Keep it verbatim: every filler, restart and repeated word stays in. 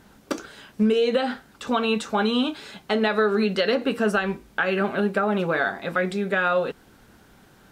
mid twenty twenty and never redid it because I'm I don't really go anywhere. If I do go,